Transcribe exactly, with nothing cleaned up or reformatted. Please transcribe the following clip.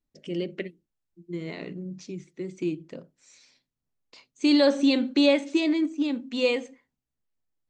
que le pre- me da un chistecito. Si los cien pies tienen cien pies,